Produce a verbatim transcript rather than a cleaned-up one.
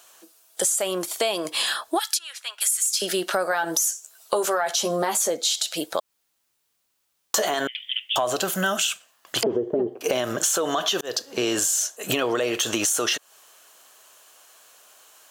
the same thing. What do you think is this T V program's overarching message to people? To end on a positive note, because I think um, so much of it is, you know, related to these social